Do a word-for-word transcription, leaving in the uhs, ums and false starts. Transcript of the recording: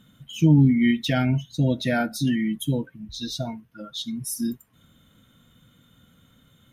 术于将作家置于作品之上的心思